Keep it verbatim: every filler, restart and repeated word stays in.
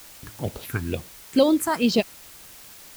Oppfylla. Lonza is